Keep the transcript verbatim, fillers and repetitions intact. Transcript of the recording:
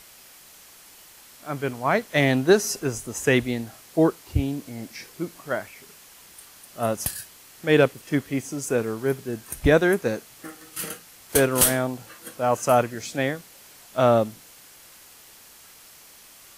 I'm Ben White, and this is the Sabian fourteen inch Hoop Crasher. Uh, it's made up of two pieces that are riveted together that fit around the outside of your snare. Um,